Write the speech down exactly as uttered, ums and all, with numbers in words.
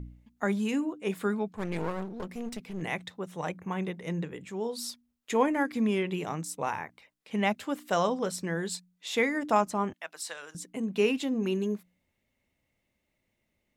Are you a frugalpreneur looking to connect with like-minded individuals? Join our community on Slack, connect with fellow listeners, share your thoughts on episodes, engage in meaningful